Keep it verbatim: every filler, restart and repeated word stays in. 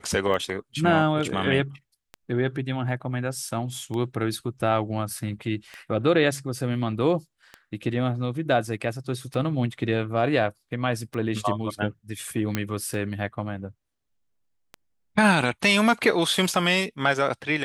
que você gosta ultima- Não, eu, eu ia, ultimamente? eu ia pedir uma recomendação sua para eu escutar algum assim que eu adorei essa que você me mandou e queria umas novidades aí, que essa eu tô escutando muito, queria variar. Tem mais de playlist de Nova, música né? de filme você me recomenda? Cara, tem uma que os filmes também, mas a trilha